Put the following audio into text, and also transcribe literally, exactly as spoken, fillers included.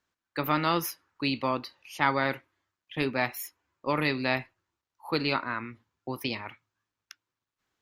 Gofynnodd, gwybod, llawer, rhywbeth, o rywle, chwilio am, o ddiar.